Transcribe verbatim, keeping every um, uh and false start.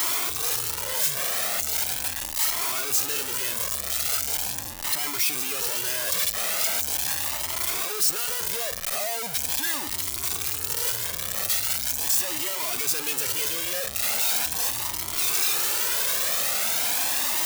Alright, let's let him again. Timer should be up on that. Oh, it's not up yet. Oh, dude! It's still yellow. I guess that means I can't do it yet.